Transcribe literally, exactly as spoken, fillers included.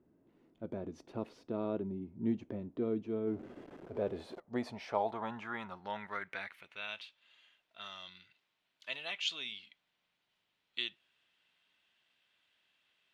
about his tough start in the New Japan Dojo, about his recent shoulder injury and the long road back for that. Um, and it actually, it